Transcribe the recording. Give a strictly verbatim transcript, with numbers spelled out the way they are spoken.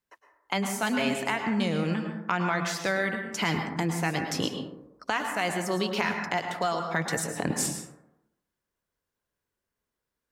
and Sundays at noon on March third, tenth, and seventeenth. Class sizes will be capped at twelve participants.